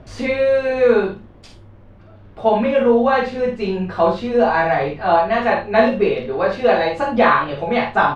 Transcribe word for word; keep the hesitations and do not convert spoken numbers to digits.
ชื่อผมไม่รู้ว่าชื่อจริงเขาชื่ออะไรเออน่าจะนฤเบศหรือว่าชื่ออะไรสักอย่างเนี่ยผมไม่อยากจำ